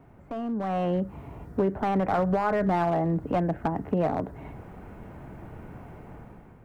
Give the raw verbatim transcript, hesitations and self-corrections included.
Same way we planted our watermelons in the front field.